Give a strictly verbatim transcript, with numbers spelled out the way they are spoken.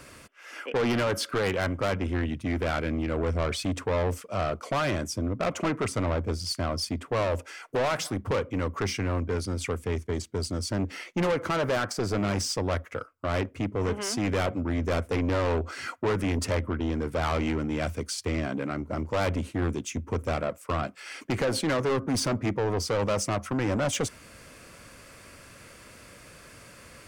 Well, you know, it's great. I'm glad to hear you do that. And, you know, with our C twelve uh, clients, and about twenty percent of my business now is C twelve, we'll actually put, you know, Christian-owned business or faith-based business. And, you know, it kind of acts as a nice selector, right? People that mm-hmm. see that and read that, they know where the integrity and the value and the ethics stand. And I'm, I'm glad to hear that you put that up front. Because, you know, there will be some people that will say, oh, that's not for me. And that's just